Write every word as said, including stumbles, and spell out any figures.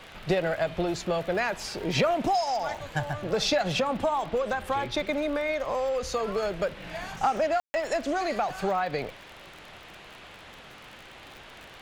dinner at Blue Smoke, and that's Jean-Paul, the chef, Jean-Paul. Boy, that fried chicken he made, oh, it's so good. But um, it, it's really about thriving.